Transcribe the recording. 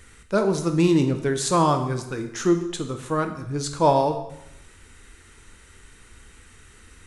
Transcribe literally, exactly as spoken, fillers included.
That was the meaning of their song as they trooped to the front of his call.